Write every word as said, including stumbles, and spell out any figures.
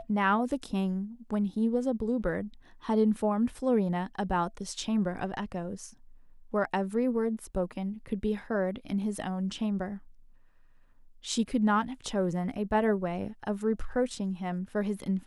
Now the king, when he was a bluebird, had informed Florina about this chamber of echoes, where every word spoken could be heard in his own chamber. She could not have chosen a better way of reproaching him for his infidelity.